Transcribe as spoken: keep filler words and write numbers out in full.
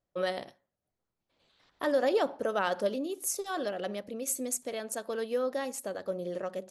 Come- Allora, io ho provato all'inizio, allora la mia primissima esperienza con lo yoga è stata con il Rocket